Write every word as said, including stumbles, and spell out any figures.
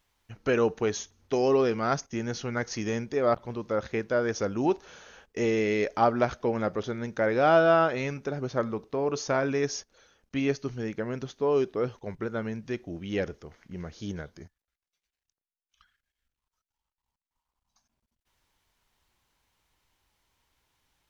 pero pues todo lo demás, tienes un accidente, vas con tu tarjeta de salud, eh, hablas con la persona encargada, entras, ves al doctor, sales, pides tus medicamentos, todo y todo es completamente cubierto, imagínate.